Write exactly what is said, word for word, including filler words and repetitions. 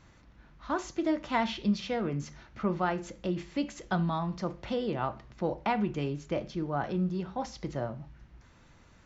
Hospital cash insurance provides a fixed amount of payout for every day that you are in the hospital